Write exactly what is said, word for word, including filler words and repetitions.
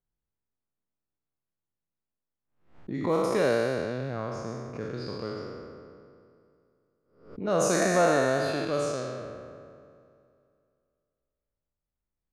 E quanto que é? É assim, que a pessoa vai... Não, sei que vai, né? Tipo assim.